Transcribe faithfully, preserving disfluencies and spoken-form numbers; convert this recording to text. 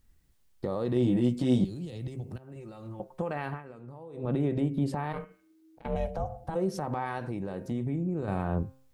Trời ơi, đi đi chi dữ vậy, đi một năm đi lần hoặc tối đa hai lần thôi mà đi thì đi chi xa. Anh nghe tốt tới Sapa thì là chi phí là